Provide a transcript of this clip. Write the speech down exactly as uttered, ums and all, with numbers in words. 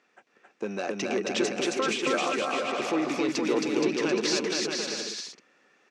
than that. To get just the first job before you begin to build any kind of skills.